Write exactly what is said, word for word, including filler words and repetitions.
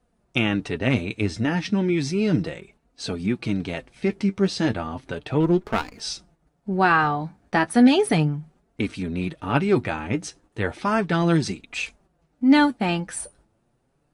And today is National Museum Day, so you can get fifty percent off the total price. Wow, that's amazing. If you need audio guides, they're five dollars each. No, thanks.